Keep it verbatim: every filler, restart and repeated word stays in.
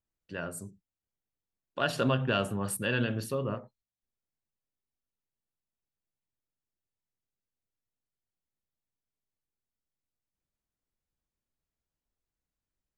lazım. Başlamak lazım aslında. En önemlisi o da.